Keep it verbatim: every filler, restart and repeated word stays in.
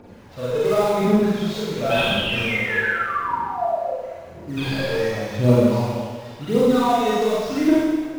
자, 내가 이런 데 좋습니다. 이런 영화에서 프리를